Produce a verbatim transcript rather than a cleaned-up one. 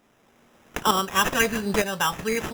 Um, after I was in jail about three o'clock.